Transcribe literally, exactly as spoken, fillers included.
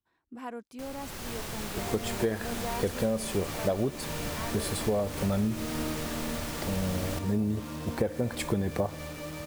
Quand tu perds quelqu'un sur la route, que ce soit ton ami, ton ennemi ou quelqu'un que tu connais pas,